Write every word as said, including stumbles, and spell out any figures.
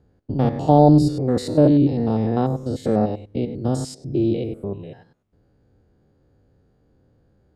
My palms were sweaty and my mouth was dry. It must be April.